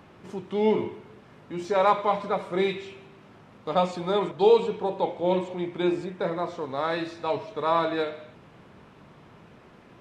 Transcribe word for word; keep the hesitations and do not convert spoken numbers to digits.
futuro. E o Ceará parte da frente. Nós assinamos doze protocolos com empresas internacionais da Austrália,